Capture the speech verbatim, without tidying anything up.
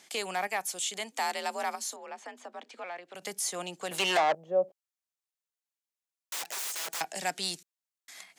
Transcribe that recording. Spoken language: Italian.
che una ragazza occidentale lavorava sola, senza particolari protezioni in quel villaggio. È stata rapita